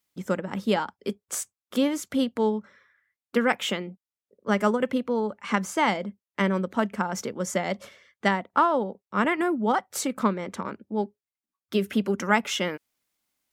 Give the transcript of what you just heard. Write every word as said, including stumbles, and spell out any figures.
you thought about here. It gives people direction. Like a lot of people have said, and on the podcast it was said, that, oh, I don't know what to comment on. Well, give people direction.